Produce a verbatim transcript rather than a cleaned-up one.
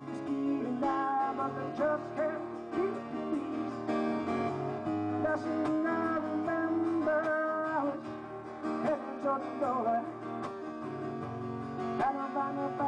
stealing now, but I just can't keep the peace. Last thing I remember, I was heading toward the door, and I found a